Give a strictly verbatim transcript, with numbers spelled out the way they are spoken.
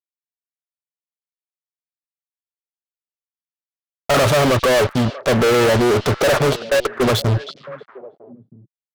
انا فاهمك اه اكيد. طب إيه يعني تقترح مثلا؟